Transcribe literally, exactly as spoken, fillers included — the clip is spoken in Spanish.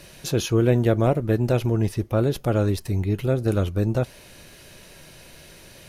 Se suelen llamar vendas municipales para distinguirlas de las vendas